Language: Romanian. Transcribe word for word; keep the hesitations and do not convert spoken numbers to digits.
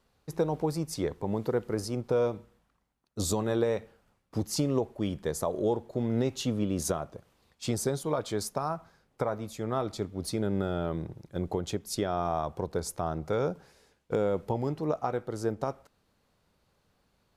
Este în opoziție. Pământul reprezintă zonele puțin locuite sau oricum necivilizate. Și în sensul acesta, tradițional, cel puțin în, în concepția protestantă, pământul a reprezentat